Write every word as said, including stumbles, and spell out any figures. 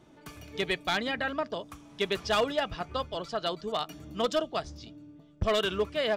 केबे पानिया डालमा तो केबे चाउलिया भात परसा जाउथुवा नजर को आछि। फल लोके यह